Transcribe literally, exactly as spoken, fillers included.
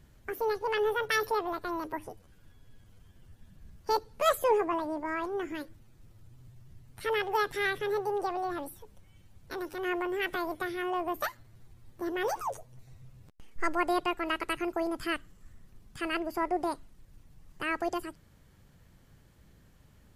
অচিনাকি মানুহজন পাইছিলে বোলে কাইলৈ পঢ়ি সেইটো চুৰ হ'ব লাগিব অইন নহয় থানাত গৈ এফ আই আৰ এখনহে দিমগে বুলি ভাবিছোঁ এনেকৈ নহ'ব নহয় আটাইকেইটা হাল লৈ গৈছে ধেমালি নেকি হ'ব দে তই কন্দা কটাখন কৰি নাথাক থানাত গোচৰটো দে তাৰ উপৰি তই থাক